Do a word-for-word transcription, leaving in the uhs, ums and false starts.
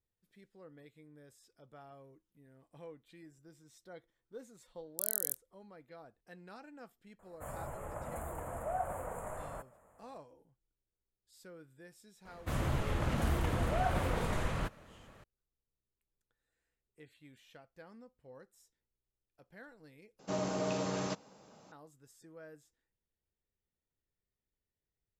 people are making this about, you know, oh geez, this is stuck. This is hilarious. Oh my God. And not enough people are having the takeaway of, oh, so this is how we... if you shut down the ports, apparently the Suez